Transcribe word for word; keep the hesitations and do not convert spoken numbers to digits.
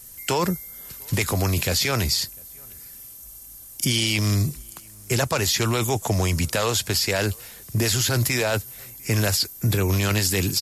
director de comunicaciones. Y él apareció luego como invitado especial de su santidad en las reuniones del